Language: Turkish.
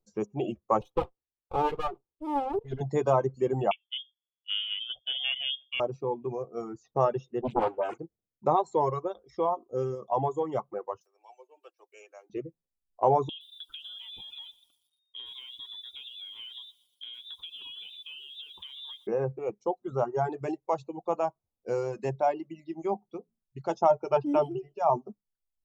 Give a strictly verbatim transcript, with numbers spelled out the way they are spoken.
sitesini ilk başta. Oradan ürün tedariklerimi yaptım. Sipariş oldu mu e, siparişleri gönderdim. Daha sonra da şu an e, Amazon yapmaya başladım. Amazon da çok eğlenceli. Amazon Evet, evet, çok güzel. Yani ben ilk başta bu kadar e, detaylı bilgim yoktu. Birkaç Hı arkadaştan hı. bilgi aldım.